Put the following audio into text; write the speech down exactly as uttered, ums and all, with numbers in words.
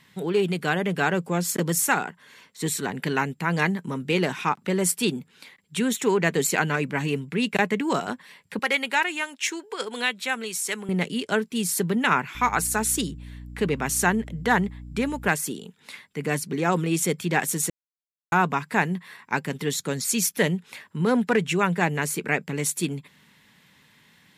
oleh negara-negara kuasa besar susulan kelantangan membela hak Palestin. Justru Datuk Seri Anwar Ibrahim beri kata dua kepada negara yang cuba mengajar Malaysia mengenai erti sebenar hak asasi, kebebasan dan demokrasi. Tegas beliau, Malaysia tidak sesat bahkan akan terus konsisten memperjuangkan nasib rakyat Palestin